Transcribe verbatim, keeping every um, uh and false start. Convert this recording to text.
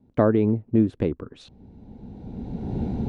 Starting newspapers.